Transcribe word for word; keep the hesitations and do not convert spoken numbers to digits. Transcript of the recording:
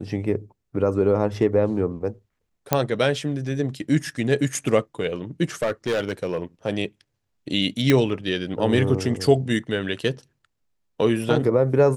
Çünkü biraz böyle her şeyi beğenmiyorum ben. Kanka ben şimdi dedim ki üç güne üç durak koyalım. Üç farklı yerde kalalım. Hani iyi, iyi olur diye dedim. Amerika çünkü Ee, çok büyük memleket. O yüzden Kanka ben biraz